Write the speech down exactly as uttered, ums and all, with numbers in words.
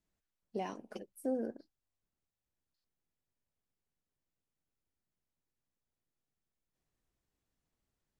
两个字，